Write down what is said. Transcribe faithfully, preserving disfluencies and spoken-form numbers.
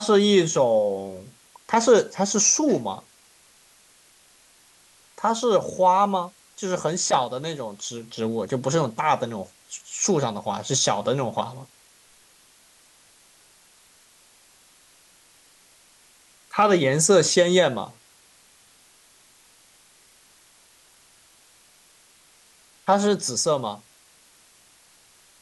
是一种，它是它是树吗？它是花吗？就是很小的那种植植物，就不是那种大的那种树上的花，是小的那种花吗？它的颜色鲜艳吗？它是紫色吗？